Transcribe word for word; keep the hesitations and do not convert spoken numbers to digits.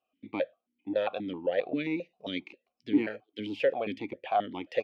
but not in the right way. Like, there, yeah. there's a certain way to take a power, like take